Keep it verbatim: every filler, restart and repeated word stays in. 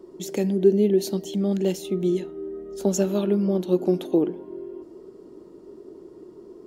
jusqu'à nous donner le sentiment de la subir, sans avoir le moindre contrôle.